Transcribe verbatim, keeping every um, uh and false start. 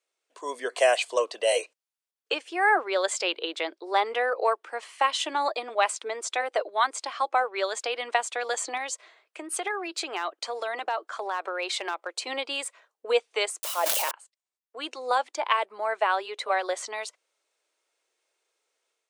Prove your cash flow today. If you're a real estate agent, lender, or professional in Westminster that wants to help our real estate investor listeners, consider reaching out to learn about collaboration opportunities with this podcast. We'd love to add more value to our listeners